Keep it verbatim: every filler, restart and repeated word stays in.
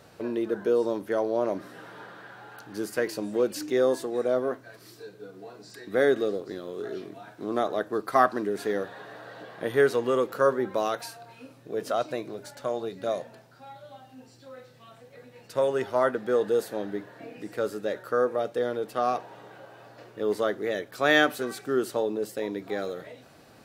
You need to build them if y'all want them. Just take some wood skills or whatever. Very little, you know, we're not like we're carpenters here. And here's a little Kirby box, which I think looks totally dope. Totally hard to build this one because of that curve right there on the top. It was like we had clamps and screws holding this thing together.